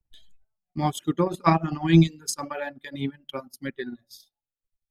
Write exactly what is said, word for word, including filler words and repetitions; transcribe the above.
Mosquitoes are annoying in the summer and can even transmit illness.